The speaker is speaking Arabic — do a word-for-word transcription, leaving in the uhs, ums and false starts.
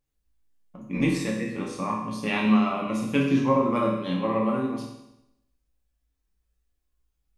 نفسي اسافر الصراحه، بس يعني ما ما سافرتش بره البلد، يعني بره بلدي ما